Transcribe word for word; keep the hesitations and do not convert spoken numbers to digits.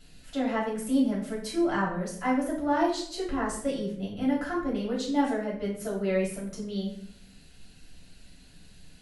After having seen him for two hours, I was obliged to pass the evening in a company which never had been so wearisome to me.